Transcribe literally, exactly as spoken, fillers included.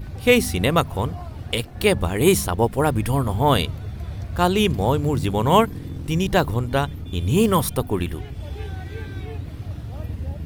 সেই চিনেমাখন একেবাৰেই চাব পৰা বিধৰ নহয়। কালি মই মোৰ জীৱনৰ তিনিটা ঘণ্টা এনেই নষ্ট কৰিলোঁ।